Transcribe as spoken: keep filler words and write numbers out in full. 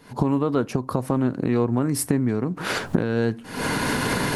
Bu konuda da çok kafanı yormanı istemiyorum. Ee,